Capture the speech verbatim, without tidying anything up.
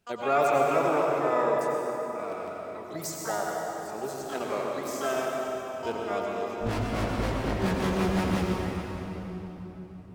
I browse out another one called uh, a Respawn. So this is kind of a reset, bit of modulation.